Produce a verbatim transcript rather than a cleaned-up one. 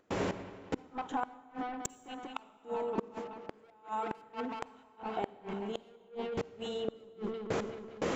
Abdul Rahman and Lee Wee Min.